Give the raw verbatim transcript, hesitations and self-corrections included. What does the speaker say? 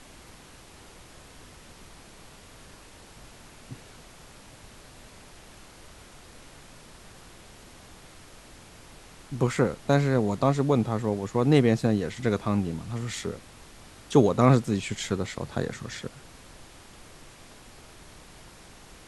不是，但是我当时问他说，我说那边现在也是这个汤底吗？他说是，就我当时自己去吃的时候，他也说是。